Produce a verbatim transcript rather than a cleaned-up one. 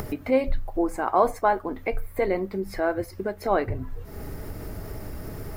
Qualität, großer Auswahl und exzellentem Service überzeugen.